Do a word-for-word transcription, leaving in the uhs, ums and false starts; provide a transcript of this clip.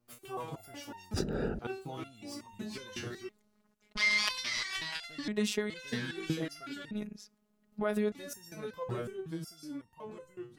Judiciary opinions. Whether this is in the public, this is in the public.